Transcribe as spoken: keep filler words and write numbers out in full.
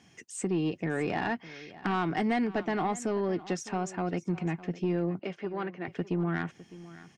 City area. Um, and then, but then also like just tell us how they can connect with you if people want to connect with you more after.